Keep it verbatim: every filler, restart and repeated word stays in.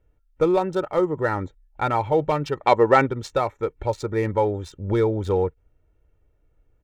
the London Overground, and a whole bunch of other random stuff that possibly involves wheels or